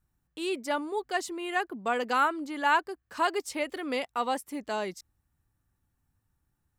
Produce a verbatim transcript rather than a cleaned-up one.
ई जम्मू कश्मीरक बडगाम जिलाक खग क्षेत्रमे अवस्थित अछि।